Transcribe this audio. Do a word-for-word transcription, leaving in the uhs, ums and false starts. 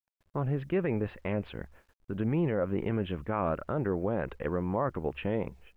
On his giving this answer, the demeanor of the image of God underwent a remarkable change.